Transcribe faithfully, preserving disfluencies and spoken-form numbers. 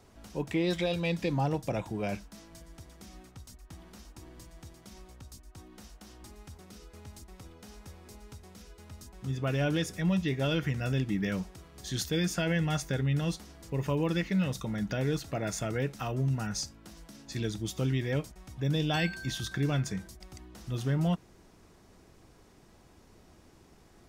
o que es realmente malo para jugar. Mis variables, hemos llegado al final del video. Si ustedes saben más términos, por favor dejen en los comentarios para saber aún más. Si les gustó el video, denle like y suscríbanse. Nos vemos.